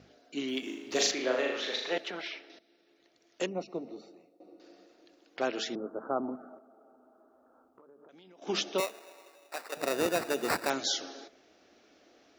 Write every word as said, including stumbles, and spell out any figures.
y desfiladeros estrechos, Él nos conduce. Claro, si nos dejamos por el camino justo hacia praderas de descanso,